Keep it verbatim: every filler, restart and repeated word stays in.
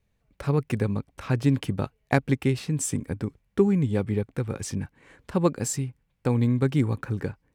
ꯊꯕꯛꯀꯤꯗꯃꯛ ꯊꯥꯖꯤꯟꯈꯤꯕ ꯑꯦꯄ꯭ꯂꯤꯀꯦꯁꯟꯁꯤꯡ ꯑꯗꯨ ꯇꯣꯏꯅ ꯌꯥꯕꯤꯔꯛꯇꯕ ꯑꯁꯤꯅ ꯊꯕꯛ ꯑꯁꯤ ꯇꯧꯅꯤꯡꯕꯒꯤ ꯋꯥꯈꯜꯒ